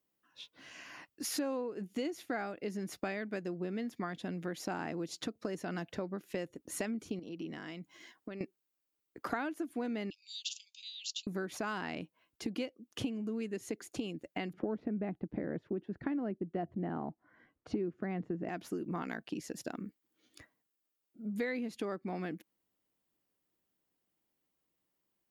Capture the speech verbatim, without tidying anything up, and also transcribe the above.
So this route is inspired by the Women's March on Versailles, which took place on October fifth, seventeen eighty-nine, when crowds of women marched from Paris to Versailles to get King Louis the sixteenth and force him back to Paris, which was kind of like the death knell to France's absolute monarchy system. Very historic moment.